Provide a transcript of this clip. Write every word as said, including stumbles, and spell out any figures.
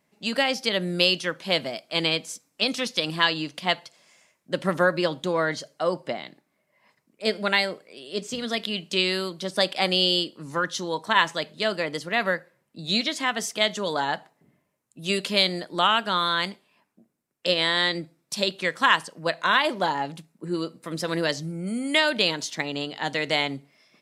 You guys did a major pivot, and it's interesting how you've kept the proverbial doors open. It when I it seems like you do just like any virtual class, like yoga, this, whatever. You just have a schedule up. You can log on and take your class. What I loved, who from someone who has no dance training other than